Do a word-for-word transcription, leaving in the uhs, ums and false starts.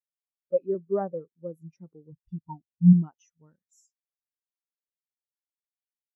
But your brother was in trouble with people much worse.